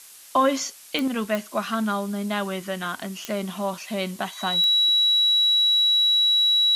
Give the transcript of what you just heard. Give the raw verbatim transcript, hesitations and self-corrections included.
Oes unrhyw beth gwahanol neu newydd yna yn lle'n holl hen bethau?